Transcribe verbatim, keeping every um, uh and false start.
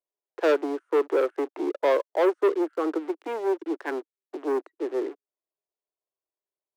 thirty, forty or fifty, or also in front of the keyboard you can do it easily.